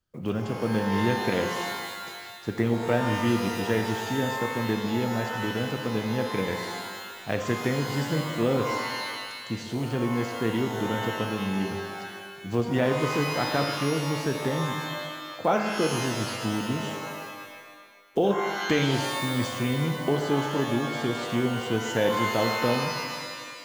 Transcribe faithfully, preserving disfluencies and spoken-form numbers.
durante a pandemia cresce. Você tem o Prime Video, que já existia antes da pandemia, mas que durante a pandemia cresce. Aí você tem o Disney Plus, que surge ali nesse período durante a pandemia. E aí você acaba que hoje você tem quase todos os estúdios, ou tem um streaming, ou seus produtos, seus filmes, suas séries e tal, estão